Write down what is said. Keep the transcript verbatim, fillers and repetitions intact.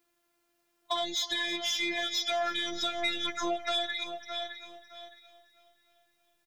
On stage, she has started the musical Betty.